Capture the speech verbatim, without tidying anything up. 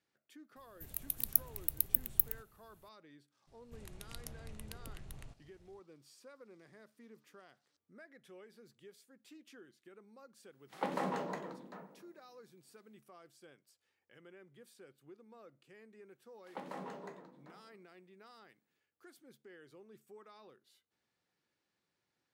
Two cars, two controllers, and two spare car bodies, only nine ninety-nine. You get more than seven and a half feet of track. Megatoys has gifts for teachers. Get a mug set with two dollars and seventy-five cents. M and M gift sets with a mug, candy, and a toy, only nine ninety-nine. Christmas bears, only four dollars.